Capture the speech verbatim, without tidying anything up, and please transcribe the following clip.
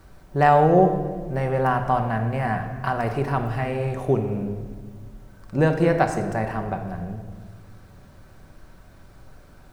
แล้วในเวลาตอนนั้นเนี่ยอะไรที่ทำให้คุณเลือกที่จะตัดสินใจทำแบบนั้น